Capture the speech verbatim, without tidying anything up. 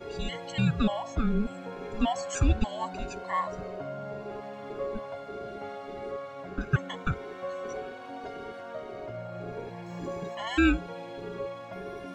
Gente, nossa, nossa, time bom aqui de casa. hum.